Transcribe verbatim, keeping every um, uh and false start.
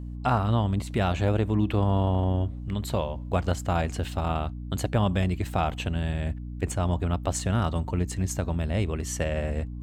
Ah, no, mi dispiace, avrei voluto, non so, guarda Styles e fa... Non sappiamo bene di che farcene. Pensavamo che un appassionato, un collezionista come lei volesse